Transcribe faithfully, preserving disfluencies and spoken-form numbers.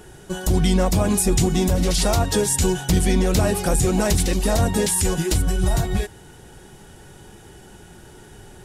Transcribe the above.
Good in a pants, you good in a your short dress too. Living your life cause you're nice, them can't test you.